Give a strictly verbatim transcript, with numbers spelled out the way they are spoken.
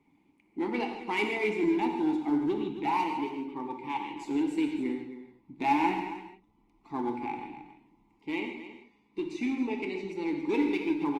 Remember that primaries and methyls are really bad at making carbocations. So I'm going to say here, bad carbocation. Okay? The two mechanisms that are good at making carbocations